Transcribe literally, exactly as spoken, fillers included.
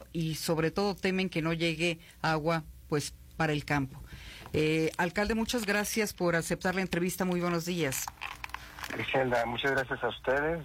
y sobre todo temen que no llegue agua pues para el campo. Eh, alcalde, muchas gracias por aceptar la entrevista. Muy buenos días. Griselda, muchas gracias a ustedes.